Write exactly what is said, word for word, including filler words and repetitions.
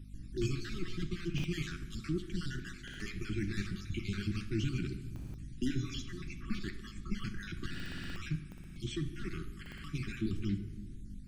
Well, what kind of typical man is represented as designated as representative? We are a staunch critic of God as a subverter of intellectualism.